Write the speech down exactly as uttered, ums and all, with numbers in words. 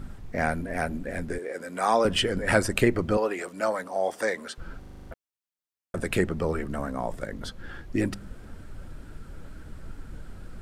and and and the, and the knowledge, and it has the capability of knowing all things. Have the capability of knowing all things. The